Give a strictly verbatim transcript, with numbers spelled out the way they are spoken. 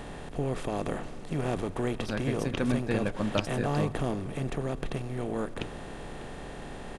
Poor Father, you have a great o sea, deal to think of, and I come interrupting your work.